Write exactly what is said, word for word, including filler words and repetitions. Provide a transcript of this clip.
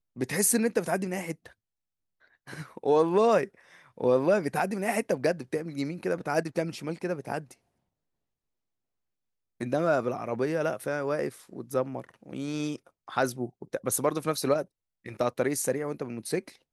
بتحس ان انت بتعدي من اي حته. والله. والله بتعدي من اي حته بجد، بتعمل يمين كده بتعدي، بتعمل شمال كده بتعدي. انما بالعربيه لا، فيها واقف وتزمر وي حاسبه وبتاع. بس برضه في نفس الوقت انت على الطريق السريع وانت بالموتوسيكل،